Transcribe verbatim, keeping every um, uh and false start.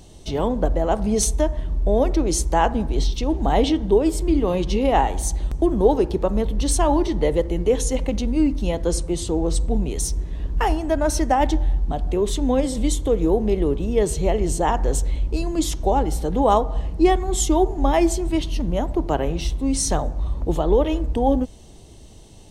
região da Bela Vista, onde o Estado investiu mais de dois milhões de reais. O novo equipamento de saúde deve atender cerca de mil e quinhentas pessoas por mês. Ainda na cidade, Matheus Simões vistoriou melhorias realizadas em uma escola estadual e anunciou mais investimento para a instituição. O valor é em torno